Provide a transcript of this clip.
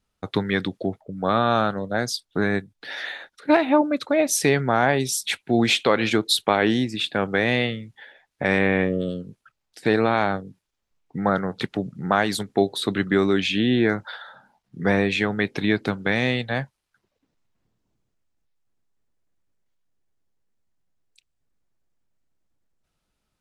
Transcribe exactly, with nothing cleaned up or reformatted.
anatomia do corpo humano, né? É, é realmente conhecer mais, tipo, histórias de outros países também, é, sei lá, mano, tipo, mais um pouco sobre biologia, é, geometria também, né?